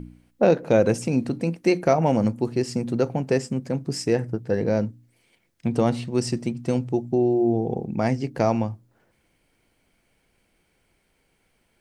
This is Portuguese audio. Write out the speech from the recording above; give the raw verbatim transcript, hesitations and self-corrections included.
Ah, cara, assim, tu tem que ter calma, mano, porque assim, tudo acontece no tempo certo, tá ligado? Então acho que você tem que ter um pouco mais de calma.